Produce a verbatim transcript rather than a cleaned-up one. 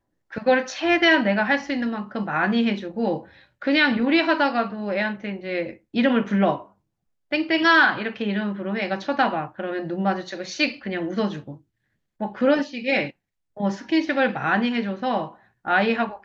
그걸 최대한 내가 할 수 있는 만큼 많이 해주고, 그냥 요리하다가도 애한테 이제 이름을 불러. 땡땡아! 이렇게 이름을 부르면 애가 쳐다봐. 그러면 눈 마주치고 씩 그냥 웃어주고. 뭐 그런 식의 어, 스킨십을 많이 해줘서 아이하고